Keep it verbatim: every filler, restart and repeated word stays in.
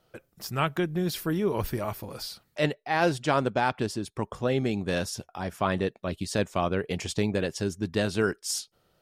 It's not good news for you, O Theophilus. And as John the Baptist is proclaiming this, I find it, like you said, Father, interesting that it says the deserts.